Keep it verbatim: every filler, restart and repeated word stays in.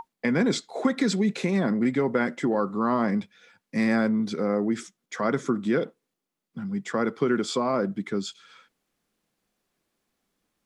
And then as quick as we can, we go back to our grind, and uh, we f- try to forget, and we try to put it aside, because